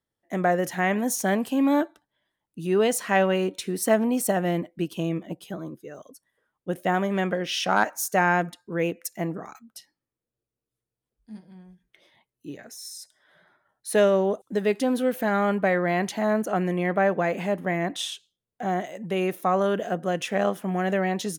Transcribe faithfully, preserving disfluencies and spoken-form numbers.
And by the time the sun came up, U S Highway two seventy-seven became a killing field, with family members shot, stabbed, raped, and robbed. Mm-mm. Yes. So the victims were found by ranch hands on the nearby Whitehead Ranch. Uh, they followed a blood trail from one of the ranch's